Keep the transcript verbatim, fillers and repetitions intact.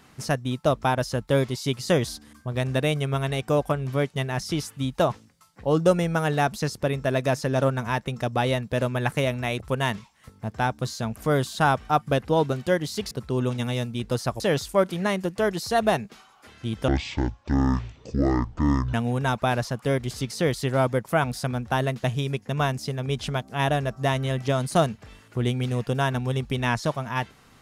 sa dito para sa thirty-sixers. Maganda rin yung mga na-convert niya na assist dito. Although may mga lapses pa rin talaga sa laro ng ating kabayan pero malaki ang naipunan. Natapos ang first half up by twelve on thirty-six. Tutulong niya ngayon dito sa Sixers forty-nine to thirty-seven. Dito sa third quarter. Nanguna para sa thirty-sixers si Robert Frank, samantalang tahimik naman sina Mitch McAaron at Daniel Johnson. Huling minuto na na muling pinasok ang at